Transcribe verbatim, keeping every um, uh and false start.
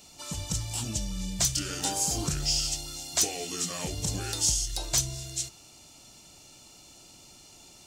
Daddy Fresh, ballin' out west.